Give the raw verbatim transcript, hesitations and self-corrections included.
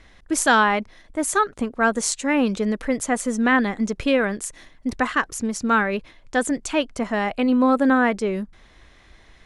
Besides, there's something rather strange in the princess's manner and appearance, and perhaps Miss Murray doesn't take to her any more than I do."